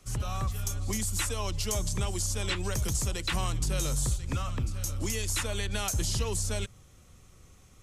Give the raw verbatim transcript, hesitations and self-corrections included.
We used to sell drugs, now we're selling records so they can't tell us nothing. We ain't selling out, the show's selling.